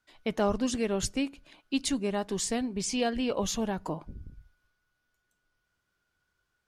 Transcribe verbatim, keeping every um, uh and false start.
Eta orduz geroztik itsu geratu zen bizialdi osorako.